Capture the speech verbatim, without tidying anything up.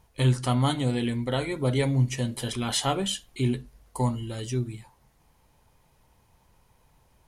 El tamaño del embrague varía mucho entre las aves y con la lluvia.